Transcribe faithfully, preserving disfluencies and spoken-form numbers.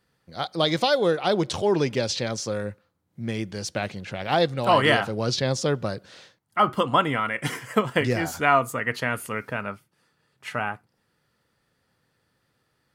I, like if I were, I would totally guess Chancellor made this backing track. I have no oh, idea yeah. if it was Chancellor, but I would put money on it. like yeah. It sounds like a Chancellor kind of track.